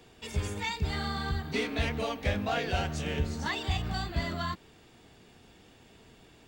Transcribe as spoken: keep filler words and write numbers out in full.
Sí, señor. Dime con qué bailaches. Baile